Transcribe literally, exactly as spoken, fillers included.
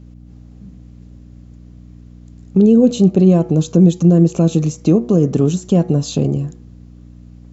Мне очень приятно, что между нами сложились теплые дружеские отношения.